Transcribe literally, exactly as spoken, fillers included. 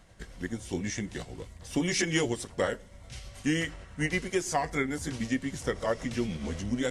लेकिन सॉल्यूशन क्या होगा? सॉल्यूशन ये हो सकता है कि पीडीपी के साथ रहने से बीजेपी की सरकार की जो मजबूरियां